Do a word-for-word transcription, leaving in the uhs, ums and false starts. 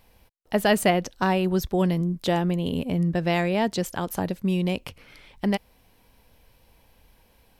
As I said, I was born in Germany, in Bavaria, just outside of Munich. And then